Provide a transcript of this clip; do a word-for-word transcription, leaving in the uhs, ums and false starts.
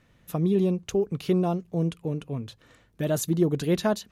Familien, toten Kindern und, und, und. Wer das Video gedreht hat,